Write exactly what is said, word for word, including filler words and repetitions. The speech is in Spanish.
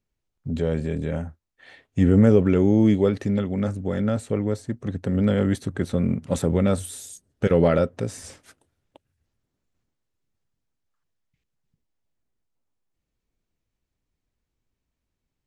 Ya, ya, ya. Y B M W igual tiene algunas buenas o algo así, porque también había visto que son, o sea, buenas, pero baratas.